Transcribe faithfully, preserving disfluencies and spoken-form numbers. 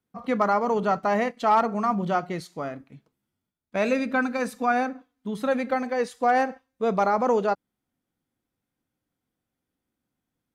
के बराबर हो जाता है चार गुना भुजा के स्क्वायर के। पहले विकर्ण का स्क्वायर दूसरे विकर्ण का स्क्वायर वह बराबर हो जाता